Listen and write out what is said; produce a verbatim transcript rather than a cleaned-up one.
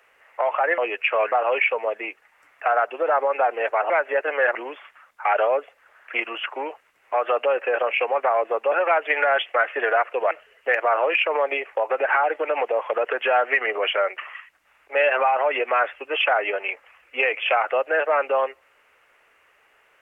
آخرین های چهاربرهای شمالی تردد روان در محورهای وضعیت مهروز، هراز، فیروزکوه، آزادراه تهران شمال و آزادراه قزوین رشت مسیر رفت و برگشت. محورهای شمالی فاقد هر گونه مداخلات جوی می باشند. محورهای مسدود شریانی: یک شهداد نهروندان،